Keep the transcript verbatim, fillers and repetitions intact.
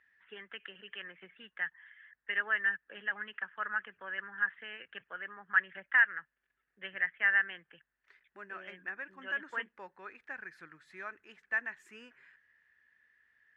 siente que es el que necesita. Pero bueno, es la única forma que podemos hacer, que podemos manifestarnos, desgraciadamente. Bueno, eh, a ver, contanos después... un poco, ¿esta resolución es tan así